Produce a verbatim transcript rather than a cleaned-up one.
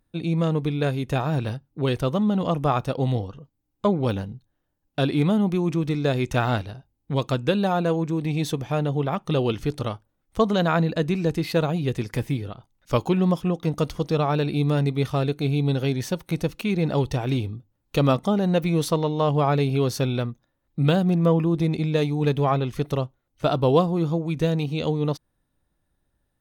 الإيمان بالله تعالى ويتضمن أربعة أمور. أولاً، الإيمان بوجود الله تعالى، وقد دل على وجوده سبحانه العقل والفطرة، فضلاً عن الأدلة الشرعية الكثيرة، فكل مخلوق قد فطر على الإيمان بخالقه من غير سبق تفكير أو تعليم، كما قال النبي صلى الله عليه وسلم: ما من مولود إلا يولد على الفطرة، فأبواه يهودانه أو ينصرانه